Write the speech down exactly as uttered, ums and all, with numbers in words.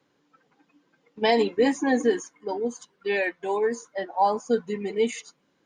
Many businesses closed their doors and also diminished.